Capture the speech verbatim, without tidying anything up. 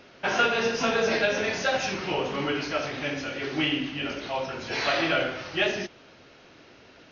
So there's, so there's, a, there's an exception clause when we're discussing Hinter, if we, you know, alter it. Like, you know, yes,